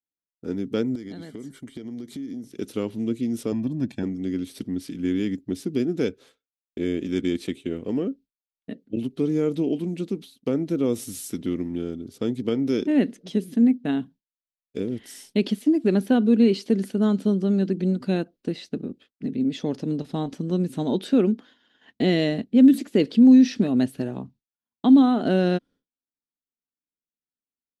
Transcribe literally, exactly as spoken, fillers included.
Hani ben de gelişiyorum Evet. çünkü yanımdaki ins- etrafımdaki insanların da kendini geliştirmesi, ileriye gitmesi beni de e, ileriye çekiyor. Ama E- oldukları yerde olunca da ben de rahatsız hissediyorum yani. Sanki ben de Evet, kesinlikle. evet. Ya kesinlikle, mesela böyle işte liseden tanıdığım ya da günlük hayatta işte böyle, ne bileyim, iş ortamında falan tanıdığım insana atıyorum. Ee, ya müzik zevkim uyuşmuyor mesela. Ama